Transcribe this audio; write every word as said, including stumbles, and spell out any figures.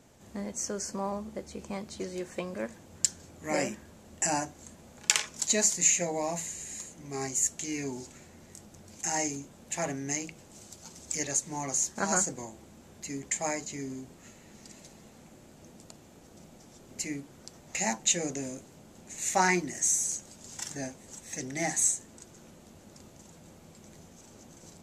And it's so small that you can't use your finger. Right. Uh, just to show off my skill, I try to make it as small as possible uh-huh. to try to to capture the fineness, the finesse.